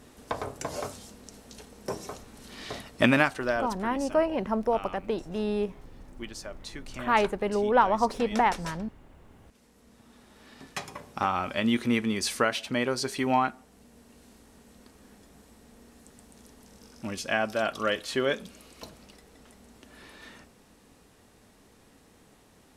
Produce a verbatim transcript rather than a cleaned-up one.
And then after that ก่อนหน้านี้ก็ยังเห็นทำตัวปกติดีใครจะไปรู้ล่ะว่าเขาคิดแบบนั้น um, and you can even use fresh tomatoes if you want. We just add that right to it.